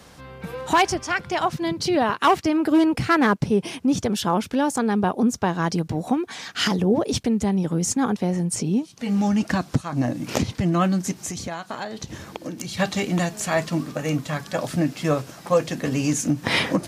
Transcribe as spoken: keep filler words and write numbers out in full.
Heute Tag der offenen Tür auf dem grünen Kanapee. Nicht im Schauspielhaus, sondern bei uns bei Radio Bochum. Hallo, ich bin Dani Rösner und wer sind Sie? Ich bin Monika Prangel. Ich bin neunundsiebzig Jahre alt und ich hatte in der Zeitung über den Tag der offenen Tür heute gelesen und